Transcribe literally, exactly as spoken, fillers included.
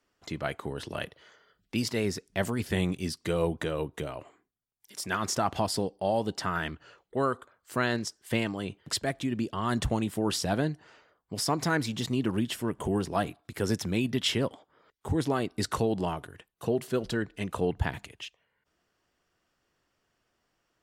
to by Coors Light. These days, everything is go, go, go. It's nonstop hustle all the time. Work, friends, family expect you to be on twenty-four seven. Well, sometimes you just need to reach for a Coors Light because it's made to chill. Coors Light is cold lagered, cold filtered, and cold packaged.